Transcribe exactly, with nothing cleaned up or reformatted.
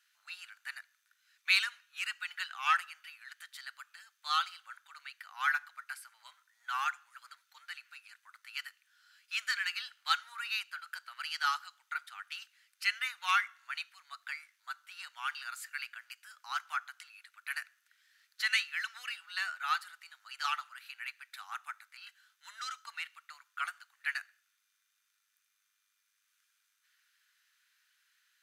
உயிரிழந்தனர். மேலும் இரு பெண்கள் ஆடையின்றி இழுத்துச் செல்லப்பட்டு பாலியல் வன்கொடுமைக்கு ஆளாக்கப்பட்ட சம்பவம் நாடு முழுவதும் கொந்தளிப்பை ஏற்படுத்தியது. இந்த நிலையில் வன்முறையை தடுக்க தவறியதாக குற்றம் சாட்டி சென்னை வாழ் மணிப்பூர் மக்கள் மத்திய மாநில அரசுகளை கண்டித்து ஆர்ப்பாட்டத்தில் ஈடுபட்டனர். சென்னை எழும்பூரில் உள்ள ராஜரத்தின மைதானம் அருகே நடைபெற்ற ஆர்ப்பாட்டத்தில் முன்னூறுக்கும் மேற்பட்டோர் கலந்து கொண்டனர்.